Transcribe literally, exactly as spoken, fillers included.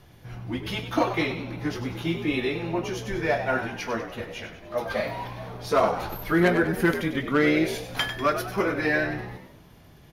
We keep cooking because we keep eating, and we'll just do that in our Detroit kitchen. Okay, so three hundred fifty degrees, let's put it in.